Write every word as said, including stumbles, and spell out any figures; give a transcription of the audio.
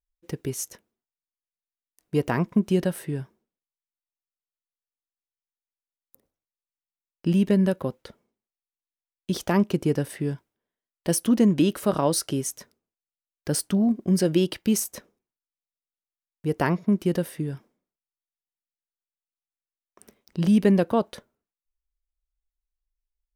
bist. Wir danken dir dafür. Liebender Gott, ich danke dir dafür, dass du den Weg vorausgehst, dass du unser Weg bist. Wir danken dir dafür. Liebender Gott,